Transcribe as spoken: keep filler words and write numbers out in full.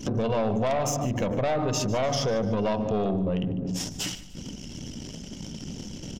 была у вас, и как радость ваша была полной.